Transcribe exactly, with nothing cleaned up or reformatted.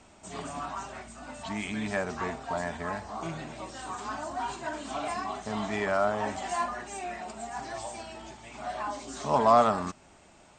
G E had a big plant here. Mm-hmm. M D I. Oh, a lot of them.